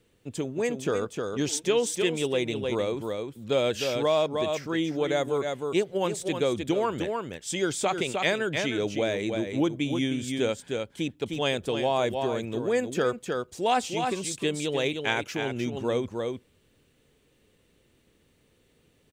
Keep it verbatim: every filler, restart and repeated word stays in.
to winter, winter you're still, you're still stimulating, stimulating growth. growth. The, the shrub, shrub, the tree, the tree whatever, whatever, it wants, it to, wants go to go dormant. dormant. So you're sucking, you're sucking energy, energy away, away that would be, would used, be used to keep the keep plant, the plant alive, alive during, during the winter. The winter. Plus, Plus, you can, you can stimulate, stimulate actual, actual new growth. growth